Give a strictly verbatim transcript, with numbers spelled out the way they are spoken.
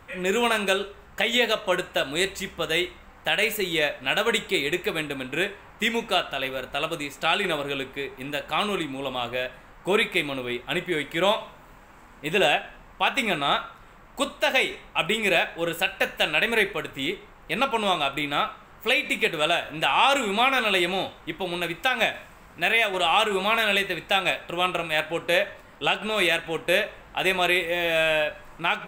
நிறுவனங்கள் கையகப்படுத்த முயற்சிப்பதை தடை செய்ய நடவடிக்கை எடுக்க வேண்டும் என்று திமுக தலைவர் தளபதி ஸ்டாலின் அவர்களுக்கு இந்த காணொளி மூலமாக கோரிக்கை மனுவை அனுப்பி வைக்கிறோம். இதில் பார்த்திங்கன்னா குத்தகை அப்படிங்கிற ஒரு சட்டத்தை நடைமுறைப்படுத்தி என்ன பண்ணுவாங்க அப்படின்னா ஃப்ளைட் டிக்கெட் விலை இந்த ஆறு விமான நிலையமும் இப்போ முன்ன விற்றாங்க, நிறையா ஒரு ஆறு விமான நிலையத்தை விற்றாங்க. ட்ரிவாண்ட்ரம் ஏர்போர்ட்டு, லக்னோ ஏர்போர்ட்டு, அதே மாதிரி நாக்